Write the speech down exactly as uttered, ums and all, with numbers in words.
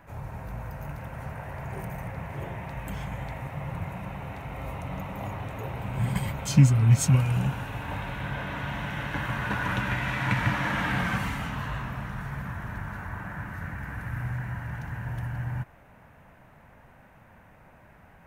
She's already smiling.